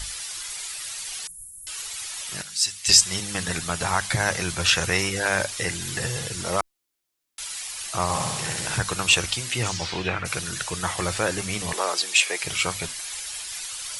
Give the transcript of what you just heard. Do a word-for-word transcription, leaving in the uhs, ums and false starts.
ست سنين من المدعكة البشرية اللي اه يعني احنا كنا مشاركين فيها، المفروض احنا كان كنا حلفاء لمين، والله العظيم مش فاكر، مش فاكر.